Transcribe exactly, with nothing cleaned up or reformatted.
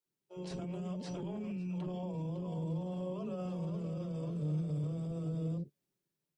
تنعم دارد